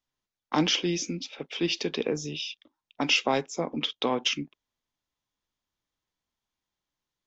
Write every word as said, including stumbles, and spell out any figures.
Anschließend verpflichtete er sich an Schweizer und deutschen